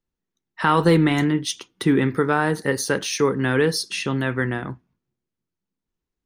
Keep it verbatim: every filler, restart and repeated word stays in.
How they managed to improvise at such short notice she'll never know.